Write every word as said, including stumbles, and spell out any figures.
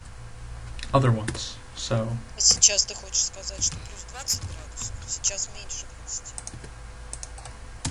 other ones. So. Сейчас ты хочешь сказать, что плюс двадцать градусов? Сейчас меньше двадцати.